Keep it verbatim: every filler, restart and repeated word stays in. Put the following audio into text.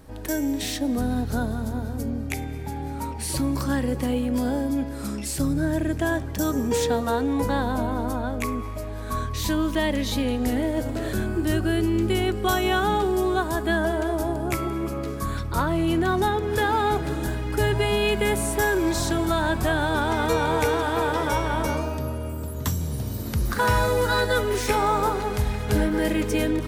тыншымаған, сұңқардаймын сонарда тұмшаланған. Жылдар жеңіп бүгінде баяуладым, айналамда көбейді сыншылады.